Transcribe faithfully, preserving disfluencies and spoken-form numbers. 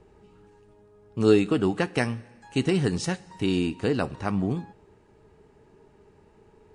Người có đủ các căn, khi thấy hình sắc thì khởi lòng tham muốn.